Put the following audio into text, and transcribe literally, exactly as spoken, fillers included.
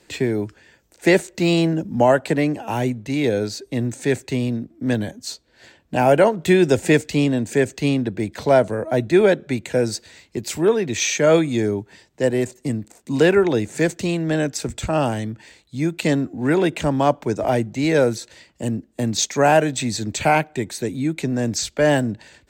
to fifteen marketing ideas in fifteen minutes. Now, I don't do the fifteen and fifteen to be clever. I do it because it's really to show you that if in literally fifteen minutes of time, you can really come up with ideas and, and strategies and tactics that you can then spend